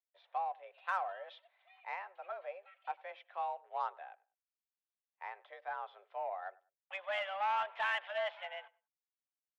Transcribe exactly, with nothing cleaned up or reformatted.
Fawlty Towers, and the movie A Fish Called Wanda. And two thousand four. We've waited a long time for this, and it